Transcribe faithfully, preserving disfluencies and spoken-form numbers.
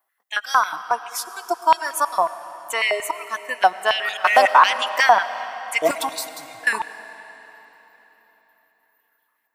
있다가 막 스몰 토크 하면서 이제 서울 같은 남자를 만나고 아니까 이제 엄청 그,